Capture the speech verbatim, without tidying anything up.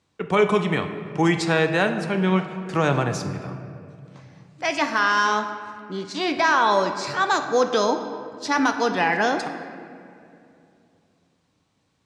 벌컥이며 보이차에 대한 설명을 들어야만 했습니다. 大家好,你知道 차마고도, 차마고다르?